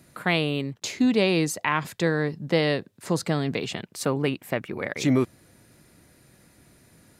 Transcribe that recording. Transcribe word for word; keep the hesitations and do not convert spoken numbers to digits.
Crane two days after the full-scale invasion, so late February. She moved.